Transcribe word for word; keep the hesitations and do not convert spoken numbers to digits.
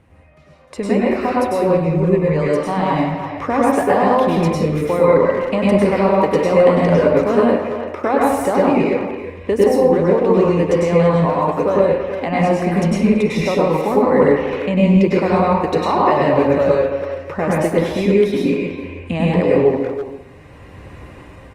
To make cuts while you move in real time, press the L key to move forward, and to cut the tail end of a clip, press W. This will ripple the tail end off the clip, and as you continue to shuttle forward and need to cut off the top end of the clip, press the Q key, and it will